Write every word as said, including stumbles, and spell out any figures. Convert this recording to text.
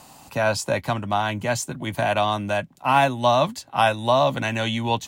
podcasts that come to mind, guests that we've had on that I loved, I love, and I know you will